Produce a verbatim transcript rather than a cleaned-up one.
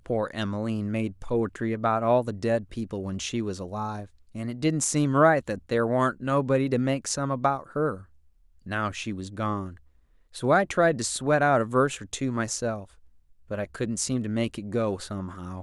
Poor Emmeline made poetry about all the dead people when she was alive, and it didn't seem right that there weren't nobody to make some about her. Now she was gone. So I tried to sweat out a verse or two myself, but I couldn't seem to make it go somehow.